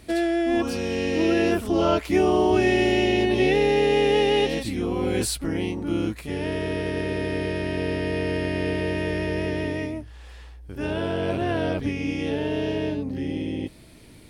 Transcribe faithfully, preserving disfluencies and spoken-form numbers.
With luck you'll win it, your spring bouquet. That happy ending.